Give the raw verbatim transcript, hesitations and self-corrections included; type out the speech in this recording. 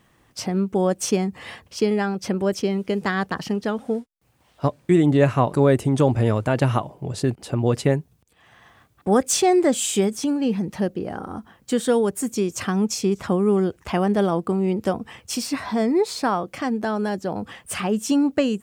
陈柏谦，先让陈柏谦跟大家打声招呼。好，玉玲姐好，各位听众朋友大家好，我是陈柏谦。柏谦的学经历很特别啊，就说我自己长期投入台湾的劳工运动，其实很少看到那种财经背